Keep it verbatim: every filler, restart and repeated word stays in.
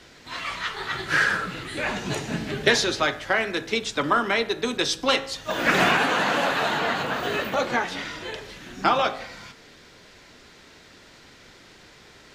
This is like trying to teach the mermaid to do the splits. Oh, gosh. Now, look.